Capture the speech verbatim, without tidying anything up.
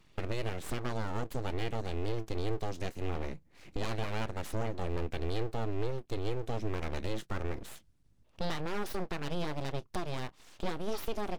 Volver al sábado ocho de enero de mil quinientos diecinueve y ha de haber de sueldo y mantenimiento mil quinientos maravedís per mes. La nau Santa María de la Victoria le había sido